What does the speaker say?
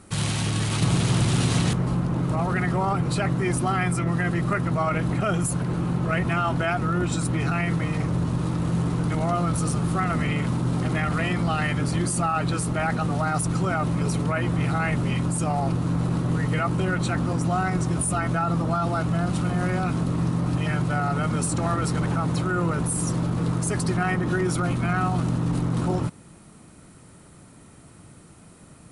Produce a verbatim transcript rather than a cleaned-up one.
Well, we're going to go out and check these lines, and we're going to be quick about it, because right now Baton Rouge is behind me, New Orleans is in front of me, and that rain line, as you saw just back on the last clip, is right behind me. So we're going to get up there, check those lines, get signed out of the wildlife management area, and uh, then the storm is going to come through. It's sixty-nine degrees right now, cold